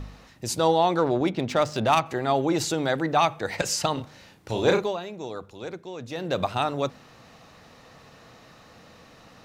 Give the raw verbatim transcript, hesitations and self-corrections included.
It's no longer, well, we can trust a doctor. No, we assume every doctor has some political angle or political agenda behind what